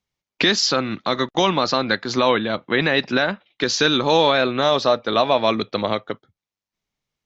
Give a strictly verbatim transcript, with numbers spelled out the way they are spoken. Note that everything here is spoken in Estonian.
Kes on aga kolmas andekas laulja või näitleja, kes sel hooajal näosaate lava vallutama hakkab?